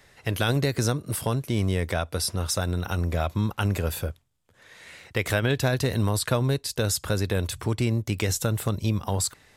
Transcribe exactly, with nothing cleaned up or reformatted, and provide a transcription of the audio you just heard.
Entlang der gesamten Frontlinie gab es nach seinen Angaben Angriffe. Der Kreml teilte in Moskau mit, dass Präsident Putin die gestern von ihm aus